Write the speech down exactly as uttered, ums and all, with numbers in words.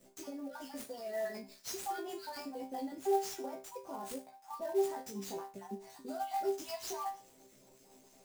And while he was there, and she saw me hide with them, and so she went to the closet. There was hunting shotgun. Loaded with deer shot.